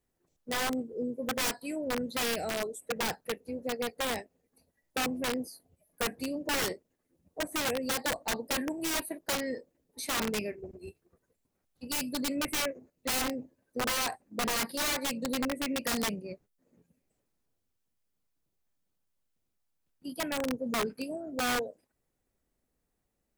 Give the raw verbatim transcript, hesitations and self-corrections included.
मैं उन, उनको बताती हूँ, उनसे उस पर बात करती हूँ, क्या कहते हैं, कॉन्फ्रेंस करती हूँ कॉल, और फिर या तो अब कर लूंगी या फिर कल शाम में कर लूंगी, क्योंकि एक दो दिन में फिर प्लान पूरा बना के आज एक दो दिन में फिर निकल लेंगे। ठीक है, मैं उनको बोलती हूँ वो